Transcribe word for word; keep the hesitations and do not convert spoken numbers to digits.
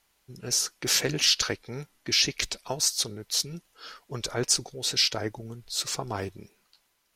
es, Gefällstrecken geschickt auszunützen und allzu große Steigungen zu vermeiden.